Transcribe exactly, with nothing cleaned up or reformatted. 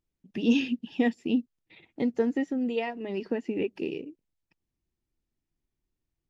Y y así. Entonces, un día me dijo así de que